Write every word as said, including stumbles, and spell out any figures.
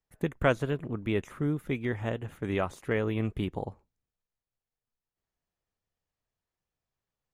The elected president would be a true figurehead for the Australian people.